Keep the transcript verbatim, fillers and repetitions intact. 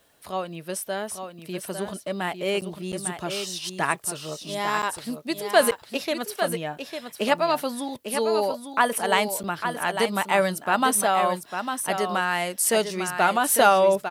Frau in Vistas, wir versuchen immer wir irgendwie versuchen immer super irgendwie stark super zu wirken. Ja, stark zu wirken. beziehungsweise ja. ich rede jetzt von mir. Ich, ich habe immer versucht, ich so versucht, alles so allein zu machen. I did my errands by myself. I did my surgeries by myself.